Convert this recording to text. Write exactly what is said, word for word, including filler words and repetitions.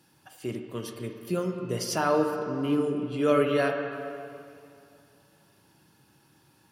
Circunscripción de South New Georgia.